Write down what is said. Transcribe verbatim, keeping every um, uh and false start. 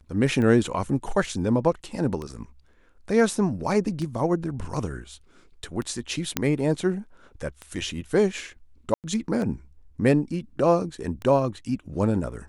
The missionaries often questioned them about cannibalism. They asked them why they devoured their brothers, to which the chiefs made answer that fish eat fish, dogs eat men, men eat dogs, and dogs eat one another.